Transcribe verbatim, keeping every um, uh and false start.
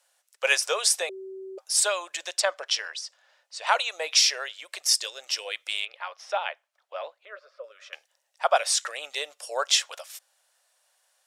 But as those things, so do the temperatures. So how do you make sure you can still enjoy being outside? Well, here's a solution. How about a screened-in porch with a